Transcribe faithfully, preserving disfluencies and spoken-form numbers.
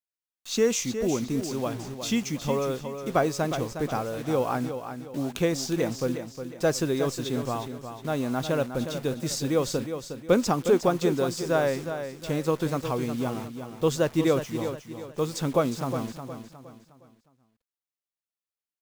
些许不稳定之外，七局投了一百一十三球，被打了六安，五 K 失两分，再次的优质先发，那也拿下了本季的第十六胜。本场最关键的是在前一周对上桃园一样啊，都是在第六局哦，都是陈冠宇上场。